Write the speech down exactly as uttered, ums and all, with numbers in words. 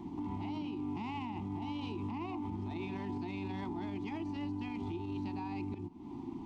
Hey, ah, hey, ah, sailor, sailor, where's your sister? She said I could...